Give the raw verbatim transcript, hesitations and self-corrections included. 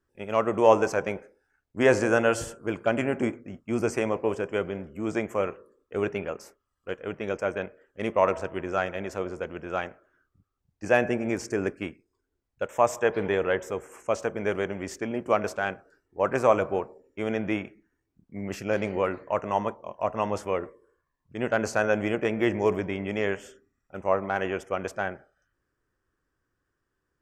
In order to do all this, I think we as designers will continue to use the same approach that we have been using for everything else, right? Everything else as in any products that we design, any services that we design. Design thinking is still the key. That first step in there, right? So first step in there wherein we still need to understand what is all about, even in the machine learning world, autonomous, autonomous world. We need to understand that we need to engage more with the engineers and product managers to understand